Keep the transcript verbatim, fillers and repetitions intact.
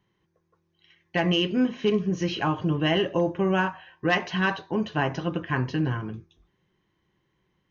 Daneben finden sich auch Novell, Opera, Red Hat und weitere bekannte Namen.